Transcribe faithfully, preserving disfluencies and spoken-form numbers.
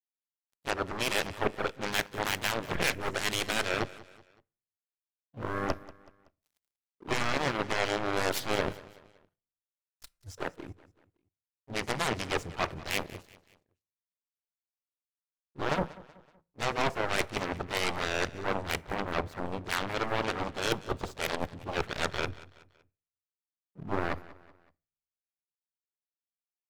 never delete it and hope that the next one I download it will be any better. Or, yeah, I never got any of stuff. Stuffy. You can really get some fucking bangers. Well, there's also like, you know, the big, uh, one of my porn-ups when you download one and it'll do, it'll just stay on the computer forever. Yeah.